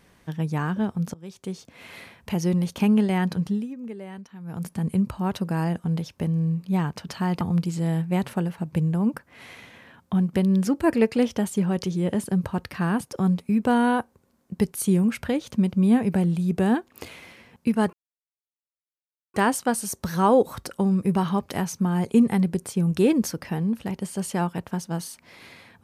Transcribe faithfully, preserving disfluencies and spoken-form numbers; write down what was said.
Jahre und so richtig persönlich kennengelernt und lieben gelernt haben wir uns dann in Portugal und ich bin ja total da um diese wertvolle Verbindung und bin super glücklich, dass sie heute hier ist im Podcast und über Beziehung spricht mit mir, über Liebe, über das, was es braucht, um überhaupt erstmal in eine Beziehung gehen zu können. Vielleicht ist das ja auch etwas, was